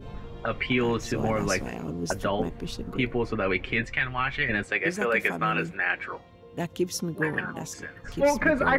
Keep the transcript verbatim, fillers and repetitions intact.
appeal to so more like adult people, so that way kids can watch it, and it's like I feel like it's not as natural. That keeps me going. That's keeps well, because I